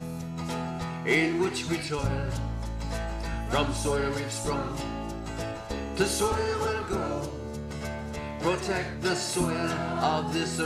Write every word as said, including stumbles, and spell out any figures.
in which we toil, from soil we've sprung, to soil we'll go, protect the soil of this earth.